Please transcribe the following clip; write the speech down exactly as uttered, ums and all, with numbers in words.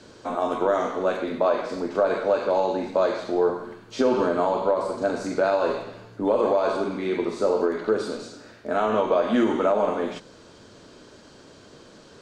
on the ground collecting bikes, and we try to collect all these bikes for children all across the Tennessee Valley who otherwise wouldn't be able to celebrate Christmas. And I don't know about you, but I want to make sure